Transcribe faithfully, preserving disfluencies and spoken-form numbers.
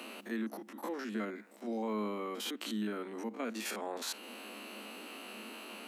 et le couple conjugal. Pour euh, ceux qui euh, ne voient pas la différence.